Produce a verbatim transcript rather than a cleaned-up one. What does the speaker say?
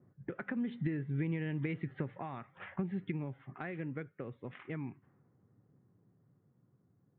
To accomplish this, we need an basics of R, consisting of eigenvectors of M.